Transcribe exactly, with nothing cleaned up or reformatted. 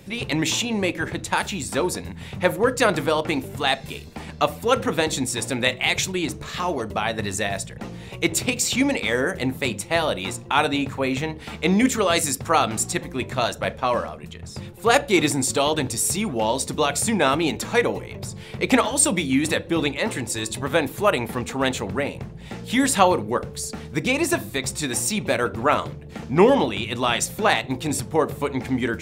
and machine maker Hitachi Zosen have worked on developing Flapgate, a flood prevention system that actually is powered by the disaster. It takes human error and fatalities out of the equation and neutralizes problems typically caused by power outages. Flapgate is installed into sea walls to block tsunami and tidal waves. It can also be used at building entrances to prevent flooding from torrential rain. Here's how it works. The gate is affixed to the seabed or ground. Normally, it lies flat and can support foot and commuter